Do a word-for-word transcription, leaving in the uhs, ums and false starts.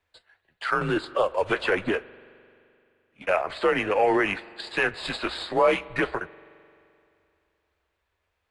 Turn this up. I'll bet you I get. Yeah, I'm starting to already sense just a slight difference.